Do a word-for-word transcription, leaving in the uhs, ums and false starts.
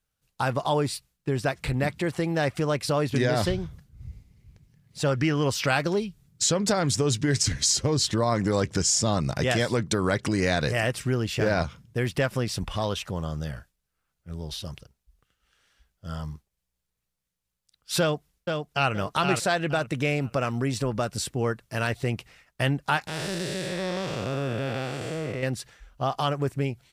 I've always, there's that connector thing that I feel like has always been yeah. missing. So it'd be a little straggly. Sometimes those beards are so strong, they're like the sun. I yes. can't look directly at it. Yeah, it's really shiny. Yeah. There's definitely some polish going on there. A little something. Um. So, so I don't know. I'm excited about the game, but I'm reasonable about the sport. And I think, and I, hands uh, on it with me.